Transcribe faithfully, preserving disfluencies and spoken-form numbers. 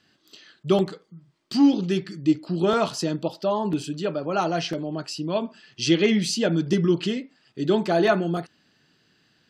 Donc, pour des, des coureurs, c'est important de se dire, ben voilà, là je suis à mon maximum, j'ai réussi à me débloquer et donc à aller à mon maximum.